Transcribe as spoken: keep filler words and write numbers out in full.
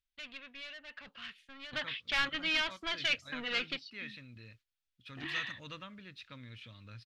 gibi bir yere de kapatsın ya da Kap- kendi zaten dünyasına kapattı. çeksin Ayaklar direkt. gitti ya Hiç şimdi. Çocuk zaten odadan bile çıkamıyor şu anda.